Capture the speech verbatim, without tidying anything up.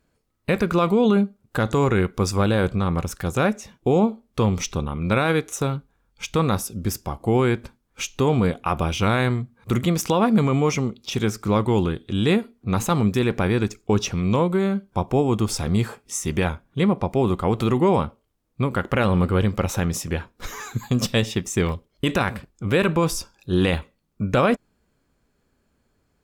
Это глаголы, которые позволяют нам рассказать о том, что нам нравится, что нас беспокоит, что мы обожаем. Другими словами, мы можем через глаголы «ле» на самом деле поведать очень многое по поводу самих себя, либо по поводу кого-то другого. Ну, как правило, мы говорим про сами себя. Чаще всего. Итак, verbos «ле». Давайте